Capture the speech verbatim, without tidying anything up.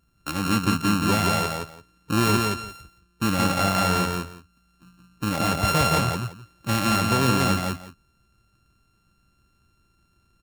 and we can do well with, you know, our, you know, our pub and our bowling alley